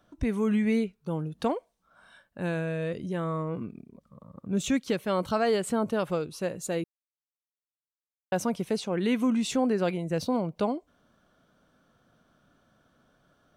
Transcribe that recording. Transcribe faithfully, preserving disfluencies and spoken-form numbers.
évolué dans le temps. Il euh, y a un, un monsieur qui a fait un travail assez intéressant, enfin, ça, ça a intéressant qui est fait sur l'évolution des organisations dans le temps.